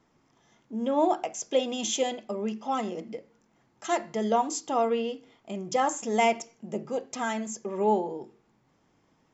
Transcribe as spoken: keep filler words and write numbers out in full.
No explanation required. Cut the long story and just let the good times roll.